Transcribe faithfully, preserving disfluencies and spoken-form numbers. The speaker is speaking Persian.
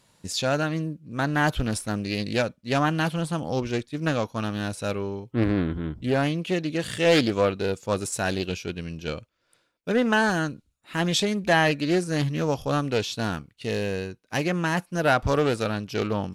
شاید هم این من نتونستم دیگه، یا یا من نتونستم ابژکتیو نگاه کنم این اثر رو، یا اینکه دیگه خیلی وارد فاز سلیقه شدیم اینجا. ببین من همیشه این درگیری ذهنی رو با خودم داشتم که اگه متن رپ ها رو بذارن جلوم